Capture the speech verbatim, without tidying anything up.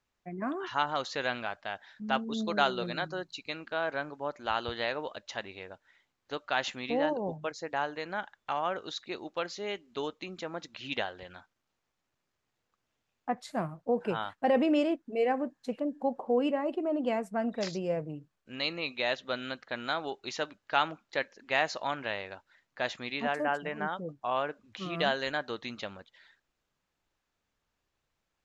है ना। हाँ हाँ, उससे रंग आता है। तो आप उसको डाल दोगे ना हम्म। तो चिकन का रंग बहुत लाल हो जाएगा, वो अच्छा दिखेगा। तो काश्मीरी ओ। दाल ऊपर से डाल देना, और उसके ऊपर से दो तीन चम्मच घी डाल देना। अच्छा। ओके। हाँ। पर अभी मेरे मेरा वो चिकन कुक हो ही रहा है कि मैंने गैस बंद कर दी है अभी? नहीं नहीं, गैस बंद मत करना, वो ये सब काम चट गैस ऑन रहेगा। कश्मीरी दाल अच्छा डाल अच्छा। देना आप, ओके। और घी हाँ। डाल देना दो तीन चम्मच।